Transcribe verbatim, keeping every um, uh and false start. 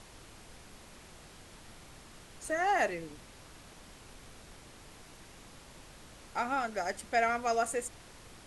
Sério? Aham, tipo, era um valor acessível.